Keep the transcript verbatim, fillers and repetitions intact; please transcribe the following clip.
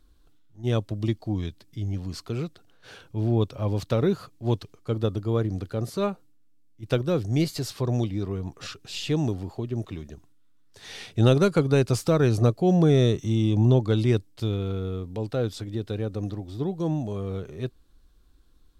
не опубликует и не выскажет. Вот. А во-вторых, вот когда договорим до конца, и тогда вместе сформулируем, с чем мы выходим к людям. Иногда, когда это старые знакомые и много лет э, болтаются где-то рядом друг с другом, э,